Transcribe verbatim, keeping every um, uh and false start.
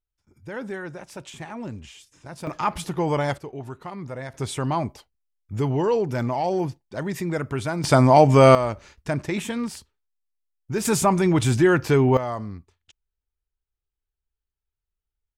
there, there, that's a challenge. That's an obstacle that I have to overcome, that I have to surmount. The world and all of everything that it presents and all the temptations, this is something which is dear to um,